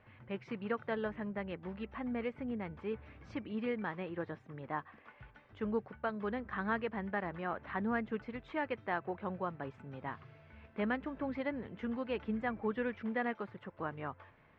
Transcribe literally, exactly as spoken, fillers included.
백십일억 달러 상당의 무기 판매를 승인한 지 십일 일 만에 이뤄졌습니다. 중국 국방부는 강하게 반발하며 단호한 조치를 취하겠다고 경고한 바 있습니다. 대만 총통실은 중국의 긴장 고조를 중단할 것을 촉구하며